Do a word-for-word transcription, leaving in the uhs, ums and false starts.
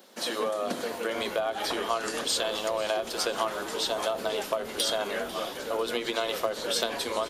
To uh, bring me back to one hundred percent, you know, and I have to say one hundred percent, not ninety-five percent. It was maybe ninety-five percent too much.